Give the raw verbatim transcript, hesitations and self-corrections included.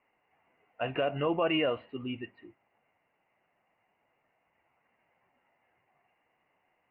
I've got nobody else to leave it to.